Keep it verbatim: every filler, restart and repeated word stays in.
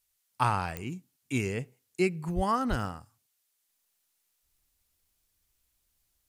I, I, iguana.